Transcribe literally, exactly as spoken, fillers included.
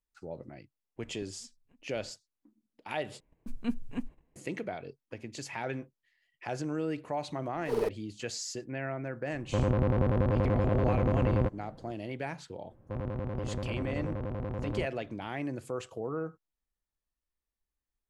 all the night, which is just, I just think about it. Like it just hadn't, hasn't really crossed my mind that he's just sitting there on their bench, making a whole lot of money, not playing any basketball. He just came in. I think he had like nine in the first quarter.